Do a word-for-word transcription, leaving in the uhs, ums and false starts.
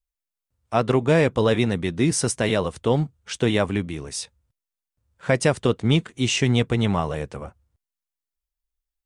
А другая половина беды состояла в том, что я влюбилась. Хотя в тот миг еще не понимала этого.